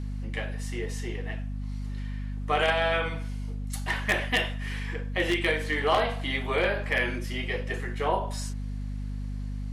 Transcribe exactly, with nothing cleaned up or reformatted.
and get a C S C in it. But um, as you go through life, you work and you get different jobs.